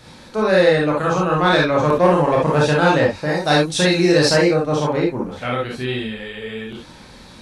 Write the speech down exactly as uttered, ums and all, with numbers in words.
Esto de los que no son normales, los autónomos, los profesionales, ¿eh? Hay seis líderes ahí con todos esos vehículos. Claro que sí. El,